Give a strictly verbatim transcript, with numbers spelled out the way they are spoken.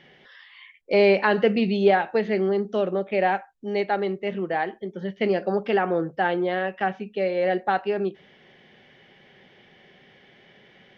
Eh, antes vivía pues en un entorno que era netamente rural, entonces tenía como que la montaña casi que era el patio de mi